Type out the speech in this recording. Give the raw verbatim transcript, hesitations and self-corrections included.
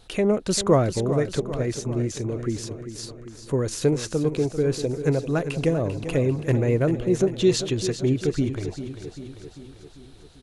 cannot describe all that took place in these inner precincts, for a sinister-looking person in a black gown came and made unpleasant gestures at me for peeping.